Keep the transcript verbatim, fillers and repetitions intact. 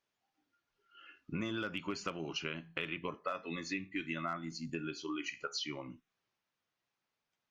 Nella di questa voce è riportato un esempio di analisi delle sollecitazioni.